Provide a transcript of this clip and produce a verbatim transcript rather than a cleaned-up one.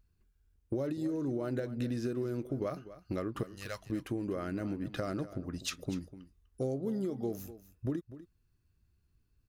Waliyo oluwandaggirize lw'enkuba nga lutonnyera ku bitundu ana mu bitaano ku buli kikumi. Obunnyogovu buli